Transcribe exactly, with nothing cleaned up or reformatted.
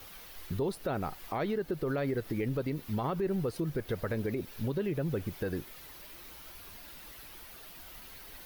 தோஸ்தானா ஆயிரத்து தொள்ளாயிரத்து எண்பதின் மாபெரும் வசூல் பெற்ற படங்களில் முதலிடம் வகித்தது.